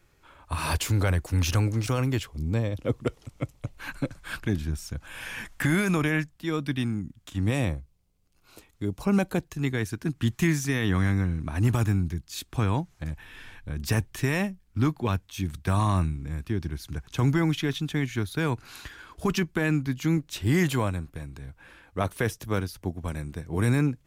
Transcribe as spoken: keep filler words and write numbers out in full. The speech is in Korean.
아, 중간에 궁시렁궁시렁 하는 게 좋네. 라고 그래 주셨어요. 그 노래를 띄워드린 김에 그 폴 맥카트니가 있었던 비틀즈의 영향을 많이 받은 듯 싶어요. 네. 제트의 Look What You've Done 네, 띄워드렸습니다. 정부영 씨가 신청해 주셨어요. 호주 밴드 중 제일 좋아하는 밴드예요. 락 페스티벌에서 보고 반했는데 올해는